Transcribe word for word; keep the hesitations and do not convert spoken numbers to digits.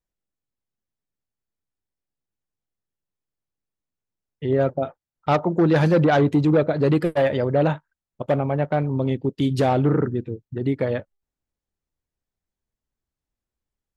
Iya Kak, aku kuliahnya di I T juga Kak. Jadi kayak ya udahlah, apa namanya kan mengikuti jalur gitu. Jadi kayak